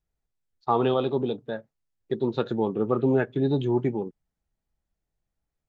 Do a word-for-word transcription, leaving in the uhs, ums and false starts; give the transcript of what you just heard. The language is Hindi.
सामने वाले को भी लगता है कि तुम सच बोल रहे हो, पर तुम एक्चुअली तो झूठ ही बोल